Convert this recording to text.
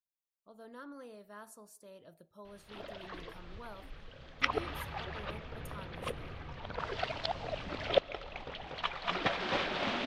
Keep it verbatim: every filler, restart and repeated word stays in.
Although nominally a vassal state of the Polish-Lithuanian Commonwealth, the dukes operated autonomously.